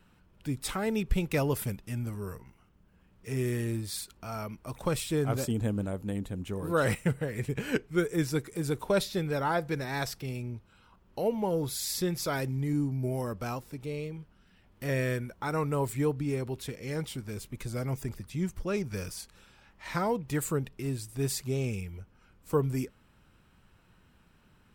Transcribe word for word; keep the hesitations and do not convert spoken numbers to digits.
the tiny pink elephant in the room is um, a question. I've that, seen him and I've named him George. Right, right. The, is a is a question that I've been asking almost since I knew more about the game, and I don't know if you'll be able to answer this because I don't think that you've played this. How different is this game from the